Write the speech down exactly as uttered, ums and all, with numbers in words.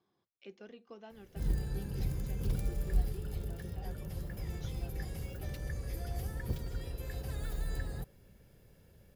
Etorriko da nortasunetik, hizkuntzatik, kulturatik eta horretarako komunikazioak.